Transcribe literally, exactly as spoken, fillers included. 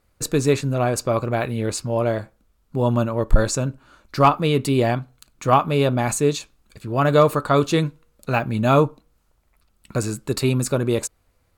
this position that I've spoken about and you're a smaller woman or person, drop me a D M, drop me a message. If you want to go for coaching, let me know, because the team is going to be excited